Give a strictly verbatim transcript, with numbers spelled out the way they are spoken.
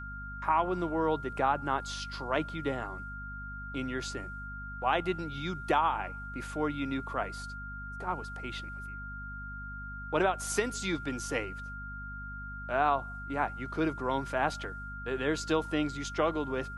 How in the world did God not strike you down in your sin? Why didn't you die before you knew Christ? Because God was patient with you. What about since you've been saved? Well, yeah, you could have grown faster. There's still things you struggled with